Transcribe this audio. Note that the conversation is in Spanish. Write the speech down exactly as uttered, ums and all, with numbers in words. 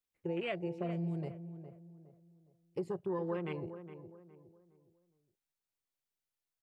Creía que ella era inmune. Eso estuvo bueno.